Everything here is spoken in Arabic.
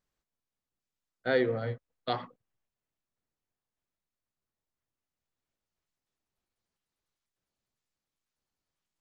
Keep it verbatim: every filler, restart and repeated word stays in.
ايوه ايوه صح.